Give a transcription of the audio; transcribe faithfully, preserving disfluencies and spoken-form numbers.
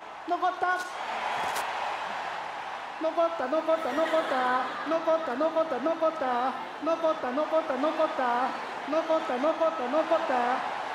残った残った残った残った残った残った残った残った残った残った残った残った残った